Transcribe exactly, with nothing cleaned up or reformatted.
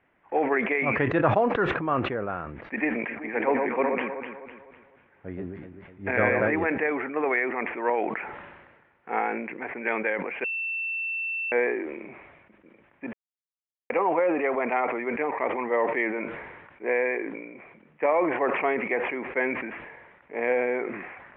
over a gate. Okay, did the hunters come onto your land? They didn't. We had told them they couldn't. Oh, you, you don't uh, they you. went out another way out onto the road and messing down there, but uh, the, I don't know where the deer went after. We went down across one of our fields, and uh, dogs were trying to get through fences. Uh,